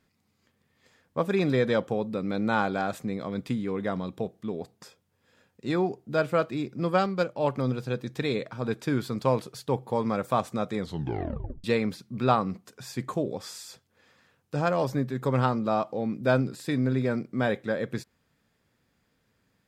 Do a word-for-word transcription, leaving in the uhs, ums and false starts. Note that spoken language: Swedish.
Varför inleder jag podden med en närläsning av en tio år gammal poplåt? Jo, därför att i november arton trettiotre hade tusentals stockholmare fastnat i en sån James Blunt-psykos. Det här avsnittet kommer handla om den synnerligen märkliga episoden